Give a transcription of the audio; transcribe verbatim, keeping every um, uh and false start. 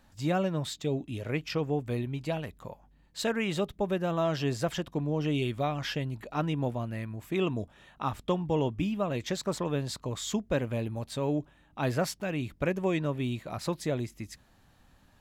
vzdialenosťou i rečovo veľmi ďaleko. Cerise odpovedala, že za všetko môže jej vášeň k animovanému filmu a v tom bolo bývalé Československo superveľmocou aj za starých predvojnových a socialistických